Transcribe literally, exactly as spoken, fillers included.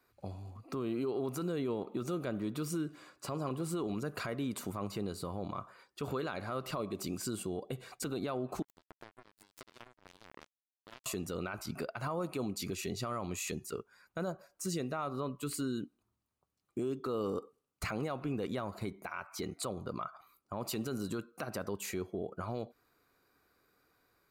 哦，对，有我真的有有这个感觉，就是常常就是我们在开立处方签的时候嘛，就回来他又跳一个警示说，哎，这个药物库选择哪几个啊？他会给我们几个选项让我们选择。那那之前大家都知道，就是有一个糖尿病的药可以打减重的嘛，然后前阵子就大家都缺货，然后